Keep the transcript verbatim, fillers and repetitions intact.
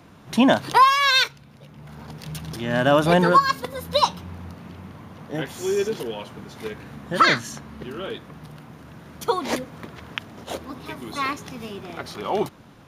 Tina. Ah! Yeah, that was my... It's a wasp with a stick. It's... Actually, it is a wasp with a stick. It ha! is. You're right. Told you. Look how fast it ate it. Actually, oh.